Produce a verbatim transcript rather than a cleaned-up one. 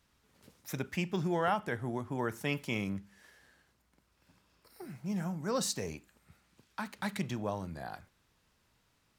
for the people who are out there who are, who are thinking, you know, real estate, I, I could do well in that.